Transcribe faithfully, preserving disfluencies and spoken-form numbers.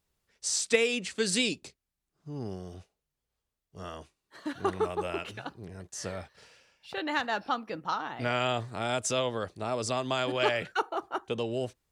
Stage physique. Hmm. Wow. I don't know about that. Oh, that's, uh, shouldn't have had that pumpkin pie. No, that's over. I was on my way to the Wolf